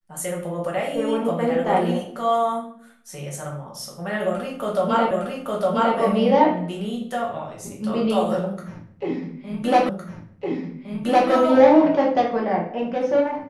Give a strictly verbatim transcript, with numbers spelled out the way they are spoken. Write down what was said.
Pasear un poco por Qué ahí, bonita comer algo Italia. rico. Sí, es hermoso. Comer algo rico, Y tomar algo la, rico, y la tomarme un comida, vinito. Ay, sí, un todo, todo. vinito. Un, un La, vino, un la vino. comida es espectacular. ¿En qué zona